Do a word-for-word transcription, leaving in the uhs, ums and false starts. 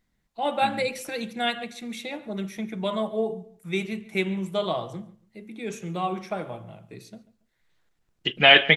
Ama ben de ekstra ikna etmek için bir şey yapmadım. Çünkü bana o veri Temmuz'da lazım. E biliyorsun daha üç ay var neredeyse. İkna etmek